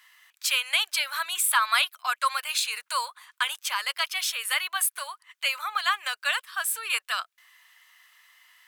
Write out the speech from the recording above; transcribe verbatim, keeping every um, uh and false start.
चेन्नईत जेव्हा मी सामायिक ऑटोमध्ये शिरतो आणि चालकाच्या शेजारी बसतो तेव्हा मला नकळत हसू येतं.